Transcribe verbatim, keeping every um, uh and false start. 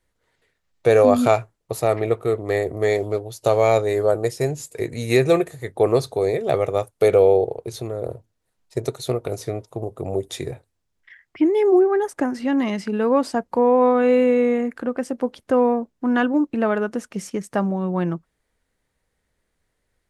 Pero Mm, ajá, o sea, a mí lo que me, me, me gustaba de Evanescence, eh, y es la única que conozco, eh, la verdad, pero es una, siento que es una canción como que muy chida. Tiene muy buenas canciones y luego sacó, eh, creo que hace poquito, un álbum y la verdad es que sí está muy bueno.